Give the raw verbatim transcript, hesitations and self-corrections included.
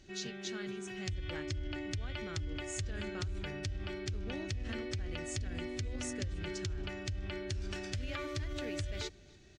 cheap Chinese painted black, white marble, stone bathroom. The walls, panel cladding, stone floor skirting the tile. We are factory special.